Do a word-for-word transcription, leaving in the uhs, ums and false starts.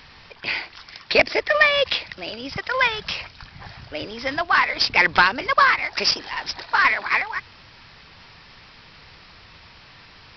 Kip's at the lake. Lainey's at the lake. Lainey's in the water. She got her bum in the water because she loves the water, water, water.